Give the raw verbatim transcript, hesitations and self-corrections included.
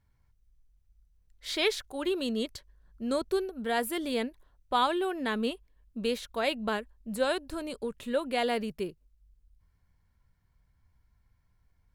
শেষ কুড়ি মিনিট নতুন ব্রাজিলিয়ান পাওলোর নামে বেশ কয়েকবার জয়ধ্বনি উঠল গ্যালারিতে